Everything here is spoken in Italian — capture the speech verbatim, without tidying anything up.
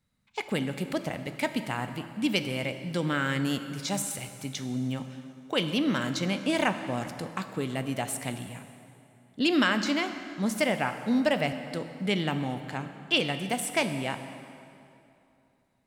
È quello che potrebbe capitarvi di vedere domani, diciassette giugno, quell'immagine in rapporto a quella didascalia. L'immagine mostrerà un brevetto della MOCA e la didascalia